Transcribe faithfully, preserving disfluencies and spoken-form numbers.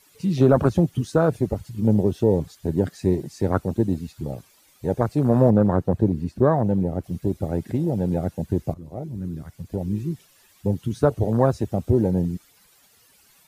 Si, j'ai l'impression que tout ça fait partie du même ressort, c'est-à-dire que c'est, c'est raconter des histoires. Et à partir du moment où on aime raconter les histoires, on aime les raconter par écrit, on aime les raconter par l'oral, on aime les raconter en musique. Donc tout ça, pour moi, c'est un peu la même.